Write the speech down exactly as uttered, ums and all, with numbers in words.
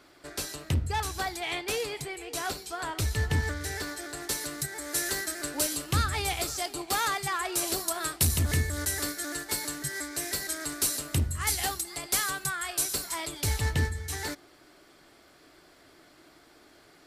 قلب العنيز مقبل والما يعشق ولا يهوى العملة لا ما يسأل